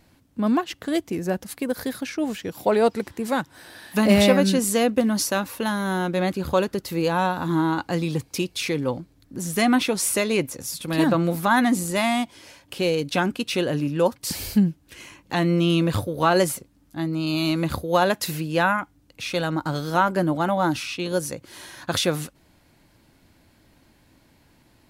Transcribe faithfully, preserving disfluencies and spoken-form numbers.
ממש קריטי, זה התפקיד הכי חשוב שיכול להיות לכתיבה. ואני חושבת שזה בנוסף לבאמת יכולת התביעה העלילתית שלו. זה מה שעושה לי את זה. זאת אומרת, במובן הזה, כג'אנקית של עלילות, אני מכורה לזה. אני מכורה לתביעה של המארג הנורא נורא עשיר הזה. עכשיו,